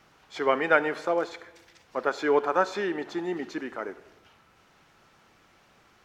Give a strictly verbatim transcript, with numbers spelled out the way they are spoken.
主は皆にふさわしく、私を正しい道に導かれる。